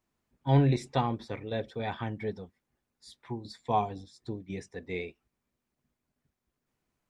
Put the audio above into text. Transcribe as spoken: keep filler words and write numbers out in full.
Only stumps are left where hundreds of spruce firs stood yesterday.